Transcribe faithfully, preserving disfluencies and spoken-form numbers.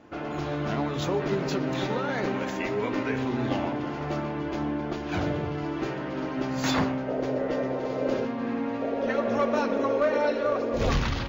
I was hoping to play with you a little longer. Count Robatro, where are you?